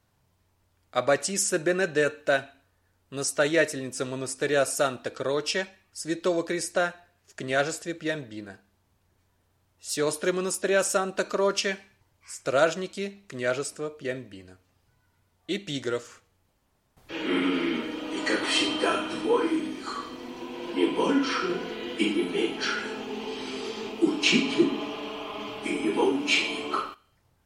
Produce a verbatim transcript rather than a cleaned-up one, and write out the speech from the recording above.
Аббатисса Бенедетта, настоятельница монастыря Санта-Кроче, Святого Креста, в княжестве Пьямбино. Сестры монастыря Санта-Кроче, стражники княжества Пьямбино. Эпиграф. И как всегда двое их, не больше и не меньше. Учитель и его ученик.